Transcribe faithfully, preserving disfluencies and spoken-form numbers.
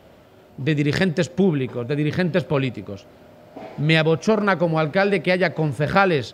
de dirigentes públicos, de dirigentes políticos. Me abochorna como alcalde que haya concejales